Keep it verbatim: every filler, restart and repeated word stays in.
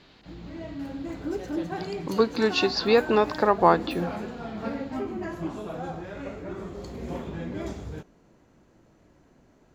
выключи свет над кроватью